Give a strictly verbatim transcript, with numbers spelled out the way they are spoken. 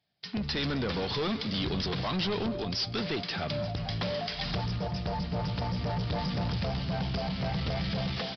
Themen der Woche, die unsere Branche und uns bewegt haben.